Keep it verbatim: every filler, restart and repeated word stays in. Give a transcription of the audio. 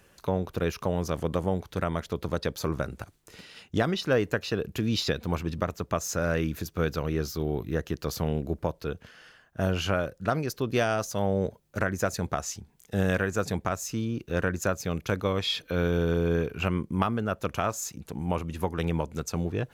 która jest szkołą zawodową, która ma kształtować absolwenta. Ja myślę, i tak się, oczywiście to może być bardzo passé i wszyscy powiedzą, Jezu, jakie to są głupoty, że dla mnie studia są realizacją pasji. Realizacją pasji, realizacją czegoś, że mamy na to czas i to może być w ogóle niemodne, co mówię,